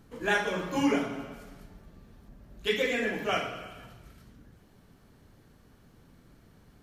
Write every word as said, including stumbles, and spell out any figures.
la tortura. ¿Qué querían demostrar?